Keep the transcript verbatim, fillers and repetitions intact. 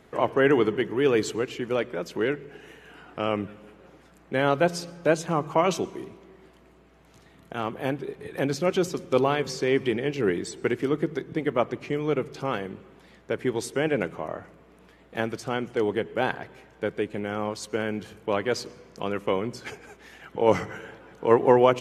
operator with a big relay switch. You'd be like, that's weird. Um, now, that's, that's how cars will be. Um, and, and it's not just the lives saved in injuries, but if you look at the, think about the cumulative time that people spend in a car and the time that they will get back, that they can now spend, well, I guess on their phones or, or, or watch